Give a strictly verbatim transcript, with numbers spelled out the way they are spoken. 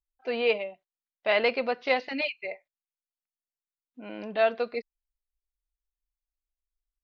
तो ये है, पहले के बच्चे ऐसे नहीं थे। हम्म, डर तो किस।